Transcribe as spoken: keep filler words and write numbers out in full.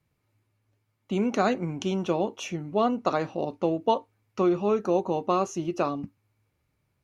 點解唔見左荃灣大河道北對開嗰個巴士站